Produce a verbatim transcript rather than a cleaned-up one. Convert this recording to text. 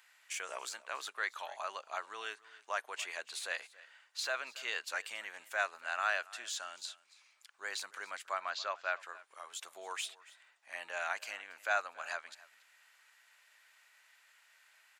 show. That was that was a great call. I, I really like what she had to say. Seven kids. I can't even fathom that. I have two sons. Raised them pretty much by myself after I was divorced. And uh, I can't even fathom what having